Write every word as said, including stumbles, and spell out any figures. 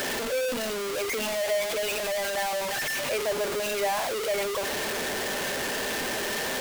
y estoy muy agradecida de que me hayan dado esta oportunidad y que hayan confiado.